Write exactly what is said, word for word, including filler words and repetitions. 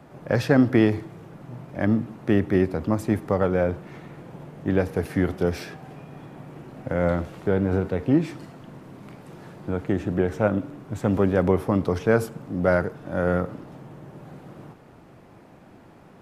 es em pé, em pé pé, tehát masszív paralel, illetve fürtös e, környezetek is. Ez a későbbiek szem, szempontjából fontos lesz, bár e,